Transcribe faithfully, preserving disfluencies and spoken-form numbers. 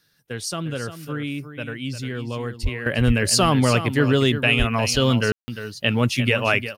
There's some there's that are some free, that are, free that are easier, that are easier lower tier, and then there's and some then there's where like if you're really like, banging really on all cylinders, all and once you and get once like you get